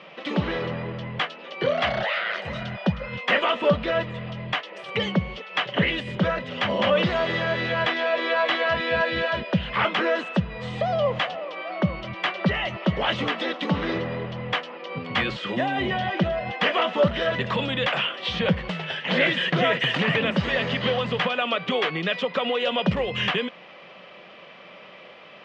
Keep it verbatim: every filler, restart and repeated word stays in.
Never forget. Respect. Oh yeah, yeah, yeah, yeah, yeah, yeah, yeah, yeah. I'm blessed. So, yeah. What you did to me? Guess who? Yeah, yeah, yeah. Never forget. They call me the uh, check. Respect. Yeah, nigga, na spare keep it once over my door. Ninachoka moya ma pro.